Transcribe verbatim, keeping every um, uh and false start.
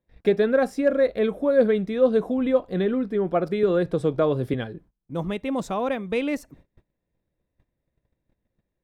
que tendrá cierre el jueves veintidós de julio en el último partido de estos octavos de final. Nos metemos ahora en Vélez.